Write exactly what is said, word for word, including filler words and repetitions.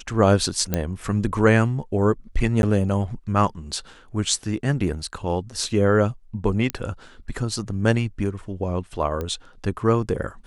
derives its name from the Graham or Peñaleno Mountains, which the Indians called the Sierra Bonita because of the many beautiful wildflowers that grow there.